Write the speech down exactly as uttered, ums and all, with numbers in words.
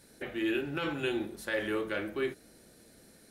比如那么能才流感贵。